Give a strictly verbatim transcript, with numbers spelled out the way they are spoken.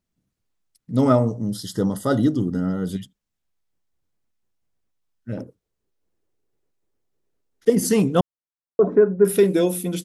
Não é um, um sistema falido, né? A gente, é. Tem sim, não você defendeu o fim dos